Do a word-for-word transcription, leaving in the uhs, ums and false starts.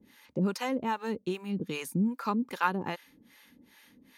Der Hotelerbe Emil Dresen kommt gerade als